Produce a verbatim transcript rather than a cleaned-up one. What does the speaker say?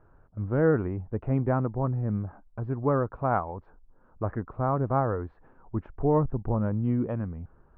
And verily there came down upon him as it were a cloud, like a cloud of arrows, which poureth upon a new enemy.